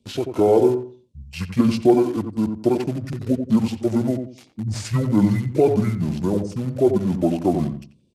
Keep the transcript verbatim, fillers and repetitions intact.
essa cara de que a história é, é praticamente um roteiro, você está vendo um filme ali em quadrinhos, né? Um filme em quadrinhos, basicamente.